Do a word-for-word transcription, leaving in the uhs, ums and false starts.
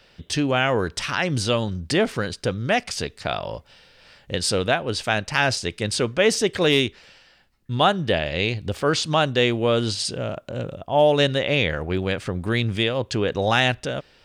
two-hour time zone difference to Mexico. And so that was fantastic. And so basically Monday, the first Monday was uh, uh, all in the air. We went from Greenville to Atlanta.